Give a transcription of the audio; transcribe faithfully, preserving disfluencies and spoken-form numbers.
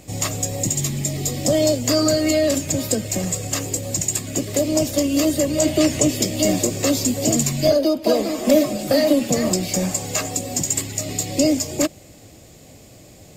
В голове пустота, потому что я за мной тупо сейчас, тупо сейчас, я тупо, я тупо еще.